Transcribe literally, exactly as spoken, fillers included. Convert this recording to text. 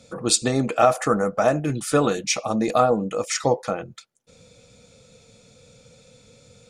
It was named after an abandoned village on the island of Schokland.